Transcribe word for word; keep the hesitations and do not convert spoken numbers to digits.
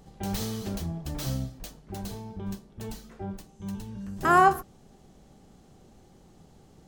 I've